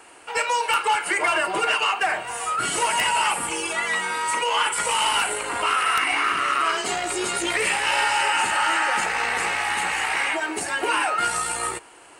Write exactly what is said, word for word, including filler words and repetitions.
The Munga God finger them. Put them up there. Put them up. Small, small. Fire. Yeah.